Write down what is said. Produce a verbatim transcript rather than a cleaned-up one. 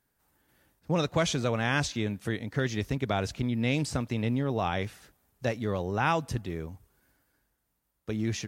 One of the questions I want to ask you and for, encourage you to think about is, can you name something in your life that you're allowed to do, but you should